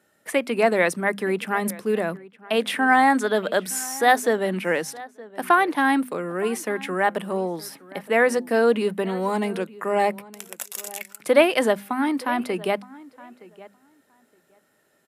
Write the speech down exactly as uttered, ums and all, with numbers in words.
Say together as Mercury trines Pluto. A transit of obsessive interest. A fine time for research rabbit holes. If there is a code you've been wanting to crack, today is a fine time to get